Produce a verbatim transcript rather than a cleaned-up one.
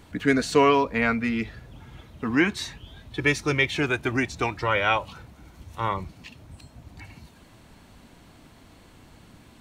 between the soil and the, the roots to basically make sure that the roots don't dry out. Um,